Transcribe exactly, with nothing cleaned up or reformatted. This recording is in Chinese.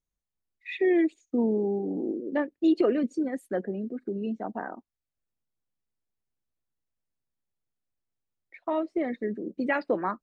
是属那一九六七年死的，肯定不属于印象派了。超现实主义，毕加索吗？